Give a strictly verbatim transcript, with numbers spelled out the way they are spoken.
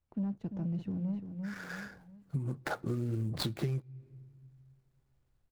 くなっちゃったんでしょうね。多分受験